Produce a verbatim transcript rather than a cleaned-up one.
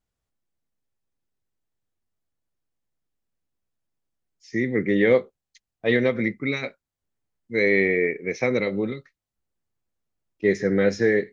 Sí, porque yo, hay una película de, de Sandra Bullock que se me hace